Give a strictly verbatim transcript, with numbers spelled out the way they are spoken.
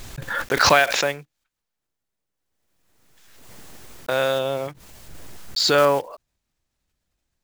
the clap thing. Uh, so